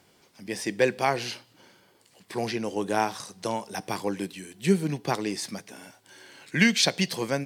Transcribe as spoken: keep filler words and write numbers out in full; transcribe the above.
eh bien, ces belles pages pour plonger nos regards dans la parole de Dieu. Dieu veut nous parler ce matin. Luc chapitre vingt,